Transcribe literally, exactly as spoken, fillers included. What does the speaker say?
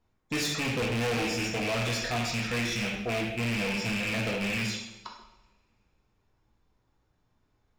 This group of mills is the largest concentration of old windmills in the Netherlands.